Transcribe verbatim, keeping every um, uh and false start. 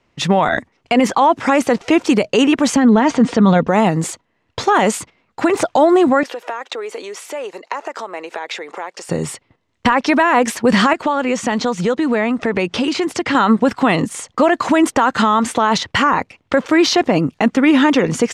more, and is all priced at fifty to eighty percent less than similar brands. Plus, Quince only works with factories that use safe and ethical manufacturing practices. Pack your bags with high-quality essentials you'll be wearing for vacations to come with Quince. Go to quince.com slash pack for free shipping and three hundred sixty